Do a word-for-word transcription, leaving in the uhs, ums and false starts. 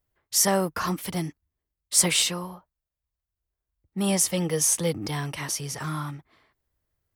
So confident, so sure. Mia's fingers slid down Cassie's arm.